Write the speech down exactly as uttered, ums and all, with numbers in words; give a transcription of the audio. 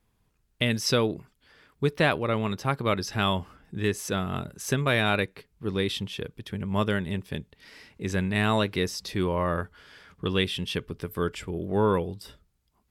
And so with that, what I want to talk about is how this uh, symbiotic relationship between a mother and infant is analogous to our relationship with the virtual world